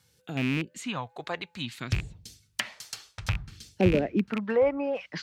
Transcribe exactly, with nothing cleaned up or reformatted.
anni si occupa di P F A S. Allora, i problemi